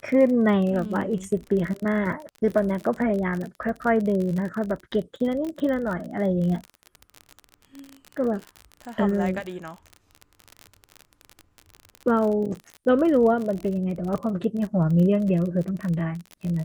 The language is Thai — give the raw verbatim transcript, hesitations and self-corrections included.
ขึ้นในอืแบบว่าอีกสิบมปีข้างหน้าคือตอนเนี้ยก็พยายามแบบค่อยๆเดินค่อยๆแบบเก็บทีละนิดทีละหน่อยอะไรอย่างเงี้ยก็แบบถ้าเออทำได้ก็ดีเนาะเราเราไม่รู้ว่ามันเป็นยังไงแต่ว่าความคิดในหัวมีเรื่องเดียวก็คือต้องทำได้แค่นั้น